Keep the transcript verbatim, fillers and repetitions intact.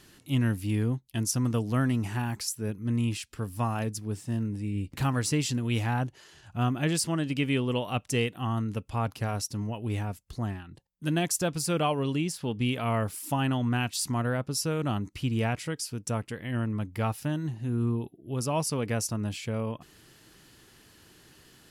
interview and some of the learning hacks that Manish provides within the conversation that we had, um, I just wanted to give you a little update on the podcast and what we have planned. The next episode I'll release will be our final Match Smarter episode on pediatrics with Doctor Aaron McGuffin, who was also a guest on this show.